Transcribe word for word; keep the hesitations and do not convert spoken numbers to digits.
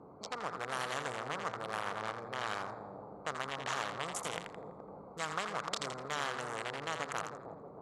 นี่ก็หมดเวลาแล้วหรือยังไม่หมดเวลาแล้วนี่นาแต่มันยังถ่ายไม่เสร็จยังไม่หมดคิวนาเลยแล้วนี่นาจะกลับ